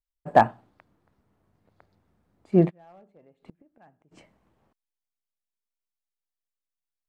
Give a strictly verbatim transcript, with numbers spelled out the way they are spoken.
చీడ్రావ చెరెస్టిపి ప్రాంతిచ్